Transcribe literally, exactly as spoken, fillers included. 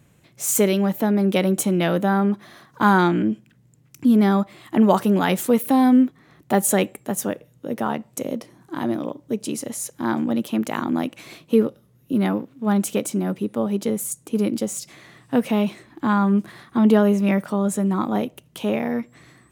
sitting with them and getting to know them, um, you know, and walking life with them. That's like, that's what God did. I mean, a little like Jesus, um, when he came down, like he, you know, wanted to get to know people. He just, he didn't just, okay, um, I'm gonna do all these miracles and not like care.